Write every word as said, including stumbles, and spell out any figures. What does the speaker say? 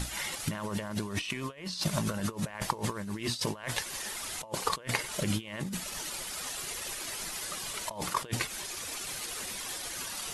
Now we're down to our shoelace. I'm going to go back over and reselect. Alt-click again. Alt-click